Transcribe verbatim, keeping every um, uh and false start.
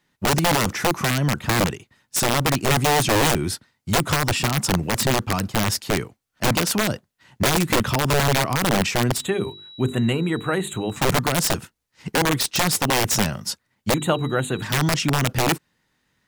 Whether you love true crime or comedy, celebrity interviews or news, you call the shots on what's in your podcast queue. And guess what? Now you can call them on your auto insurance too, with the Name Your Price tool from Progressive. It works just the way it sounds. You tell Progressive how much you want to pay